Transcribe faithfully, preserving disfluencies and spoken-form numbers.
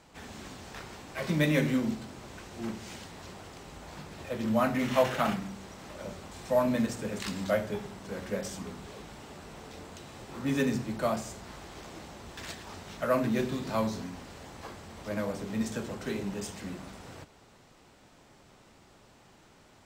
I think many of you would have been wondering how come a foreign minister has been invited to address you. The reason is because around the year two thousand, when I was a Minister for Trade Industry,